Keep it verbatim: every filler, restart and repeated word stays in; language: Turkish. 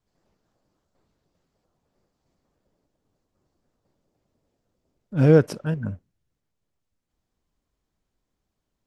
Evet, aynen.